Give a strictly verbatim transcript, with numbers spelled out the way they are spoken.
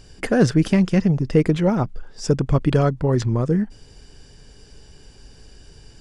"'Cause we can't get him to take a drop," said the puppy dog boy's mother.